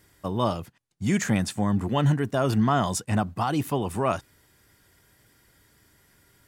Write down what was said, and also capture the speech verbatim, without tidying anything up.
a love, you transformed one hundred thousand miles and a body full of rust